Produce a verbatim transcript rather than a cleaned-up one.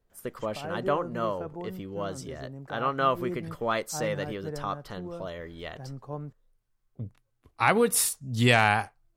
That's the question. I don't know if he was yet. I don't know if we could quite say that he was a top ten player yet. I would, yeah.